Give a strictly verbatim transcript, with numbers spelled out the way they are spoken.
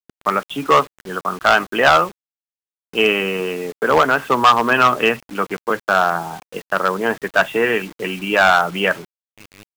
con los chicos y con cada empleado. Eh, pero bueno, eso más o menos es lo que fue esta, esta reunión, este taller el, el día viernes.